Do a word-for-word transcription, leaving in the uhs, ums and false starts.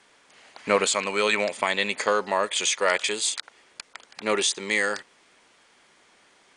Notice on the wheel you won't find any curb marks or scratches. Notice the mirror.